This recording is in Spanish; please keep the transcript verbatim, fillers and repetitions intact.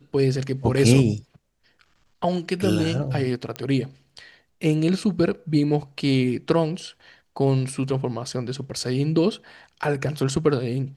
Puede ser que por Ok, eso. Aunque también claro. hay otra teoría. En el Super vimos que Trunks, con su transformación de Super Saiyan dos, alcanzó el Super Saiyan